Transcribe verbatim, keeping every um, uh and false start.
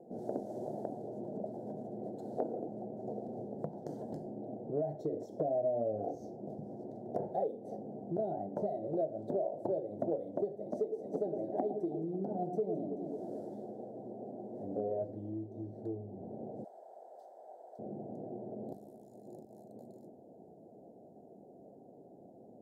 Ratchet Spanners. eight, nine, ten, eleven, twelve, thirteen, fourteen, fifteen, sixteen, seventeen, eighteen, nineteen. And they are beautiful.